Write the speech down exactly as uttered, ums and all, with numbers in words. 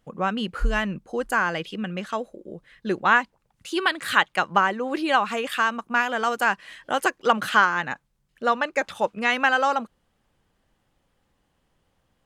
สมมติว่ามีเพื่อนพูดจาอะไรที่มันไม่เข้าหูหรือว่าที่มันขัดกับ value ที่เราให้ค่ามากๆแล้วเราจะเราจะรำคาญอ่ะแล้วมันกระทบง่ายมากแล้วเรา